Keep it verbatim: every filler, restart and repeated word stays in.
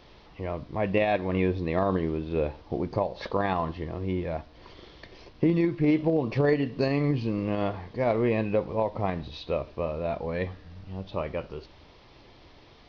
You know, my dad, when he was in the Army, was uh, what we call scrounge. You know, he uh, he knew people and traded things, and uh, God, we ended up with all kinds of stuff uh, that way. That's how I got this